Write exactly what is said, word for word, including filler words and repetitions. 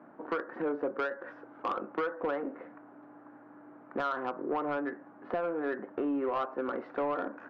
Bricks, House of Bricks on Bricklink. Now I have one hundred, seven hundred eighty lots in my store.